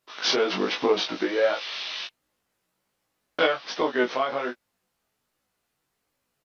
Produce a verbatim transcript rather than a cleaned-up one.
says we're supposed to be at. Yeah, still good, five hundred.